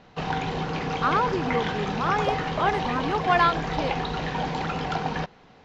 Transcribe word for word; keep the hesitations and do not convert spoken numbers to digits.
આ વિડીયો ગેમમાં એક અણધાર્યો વળાંક છે.